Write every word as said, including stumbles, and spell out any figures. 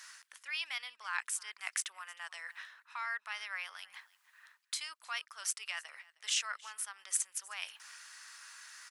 The three men in black stood next to one another, hard by the railing. Two quite close together, the short one some distance away.